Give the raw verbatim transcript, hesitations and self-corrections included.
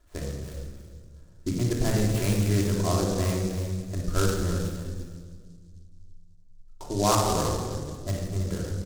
Fifth, the independent changes of other things and persons cooperate and hinder.